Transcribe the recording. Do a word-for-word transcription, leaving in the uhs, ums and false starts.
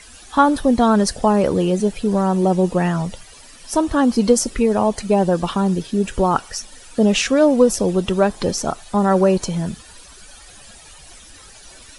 Hans went on as quietly as if he were on level ground. Sometimes he disappeared altogether behind the huge blocks, then a shrill whistle would direct us on our way to him.